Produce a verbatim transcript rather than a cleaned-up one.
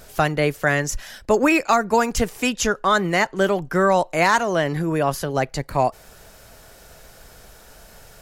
Fun day, friends. But we are going to feature on that little girl, Adeline, who we also like to call